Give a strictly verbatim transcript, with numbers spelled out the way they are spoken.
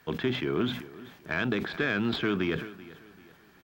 tissues and extends through the